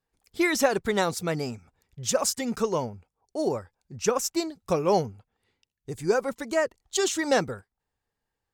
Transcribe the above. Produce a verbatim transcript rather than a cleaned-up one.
Here's how to pronounce my name, Justin Colon, or Justin Colon. If you ever forget, just remember,